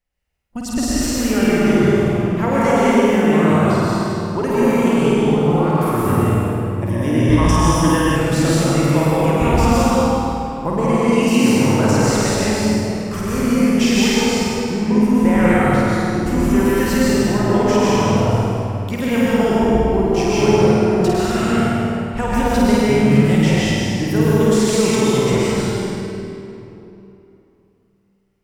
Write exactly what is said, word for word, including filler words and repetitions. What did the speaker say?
What specifically are they doing? How are they getting their lives? What have you made or unlocked for them? Have you made it possible for them to do something they thought impossible? Or made it easier or less expensive? Created a choice, removed barriers, improved their physical or emotional health, given them hope or joy or time, helped them to make new connections, develop new skills or interests.